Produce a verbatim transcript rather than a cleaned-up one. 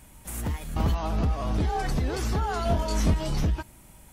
You're too slow.